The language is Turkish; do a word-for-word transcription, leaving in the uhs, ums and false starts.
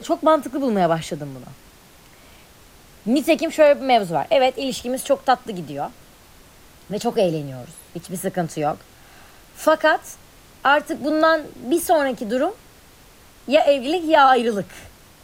Çok mantıklı bulmaya başladım bunu. Nitekim şöyle bir mevzu var. Evet, ilişkimiz çok tatlı gidiyor. Ve çok eğleniyoruz. Hiçbir sıkıntı yok. Fakat artık bundan bir sonraki durum ya evlilik ya ayrılık.